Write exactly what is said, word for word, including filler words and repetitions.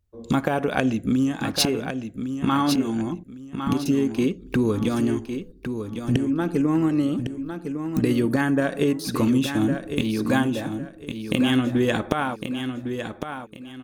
makato alip mia acel ma onongo gitye ki two jonyo. Dul ma kilwongo ni The Uganda AIDS Commission e Uganda eneno dwe apar